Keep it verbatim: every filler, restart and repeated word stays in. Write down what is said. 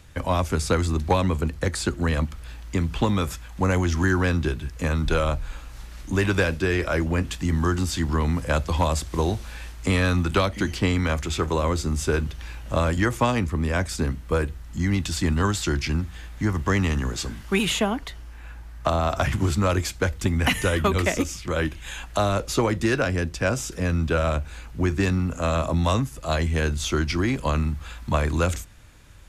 office. I was at the bottom of an exit ramp in Plymouth when I was rear-ended. And uh, later that day, I went to the emergency room at the hospital, and the doctor came after several hours and said, uh, you're fine from the accident, but you need to see a neurosurgeon. You have a brain aneurysm. Were you shocked? Uh, I was not expecting that diagnosis, okay. right? Uh, so I did. I had tests, and uh, within uh, a month, I had surgery on my left